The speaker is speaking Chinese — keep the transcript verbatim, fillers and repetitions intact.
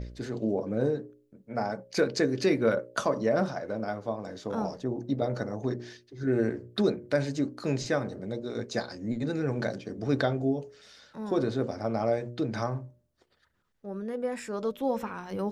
就是我们拿这这个这个靠沿海的南方来说啊，就一般可能会就是炖，但是就更像你们那个甲鱼的那种感觉，不会干锅，或者嗯，是把它拿来炖汤。我们那边蛇的做法有